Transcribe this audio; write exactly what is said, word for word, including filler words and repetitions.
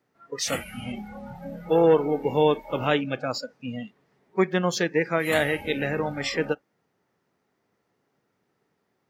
उड़ सकती हैं और वो बहुत तबाही मचा सकती हैं। कुछ दिनों से देखा गया है कि लहरों में शिद्दत